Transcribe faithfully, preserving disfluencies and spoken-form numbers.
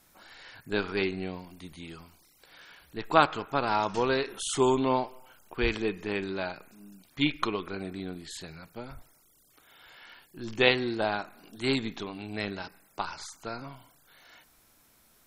del regno di Dio. Le quattro parabole sono quelle del piccolo granellino di senape, del lievito nella pasta